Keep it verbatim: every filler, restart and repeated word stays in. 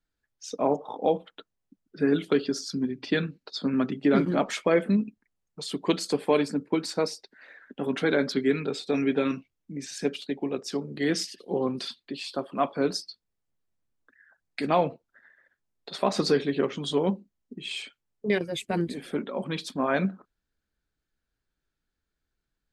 ist auch oft sehr hilfreich ist zu meditieren, dass wenn mal die Gedanken Mhm. abschweifen, dass du kurz davor diesen Impuls hast, noch einen Trade einzugehen, dass du dann wieder in diese Selbstregulation gehst und dich davon abhältst. Genau, das war's tatsächlich auch schon so. Ich, Ja, sehr spannend. mir fällt auch nichts mehr ein.